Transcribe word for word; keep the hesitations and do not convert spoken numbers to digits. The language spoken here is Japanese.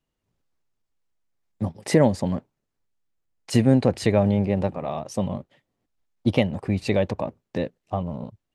まあ、もちろんその自分とは違う人間だから、その意見の食い違いとかって、あの、